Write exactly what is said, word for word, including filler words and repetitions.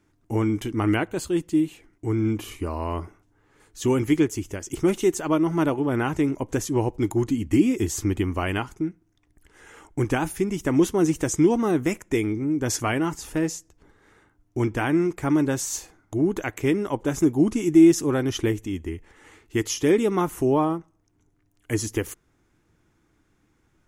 Und man merkt das richtig und ja, so entwickelt sich das. Ich möchte jetzt aber nochmal darüber nachdenken, ob das überhaupt eine gute Idee ist mit dem Weihnachten. Und da finde ich, da muss man sich das nur mal wegdenken, das Weihnachtsfest. Und dann kann man das gut erkennen, ob das eine gute Idee ist oder eine schlechte Idee. Jetzt stell dir mal vor, es ist der